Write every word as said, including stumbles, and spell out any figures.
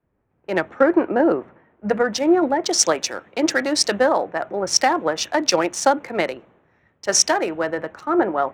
In a prudent move, the Virginia legislature introduced a bill that will establish a joint subcommittee to study whether the Commonwealth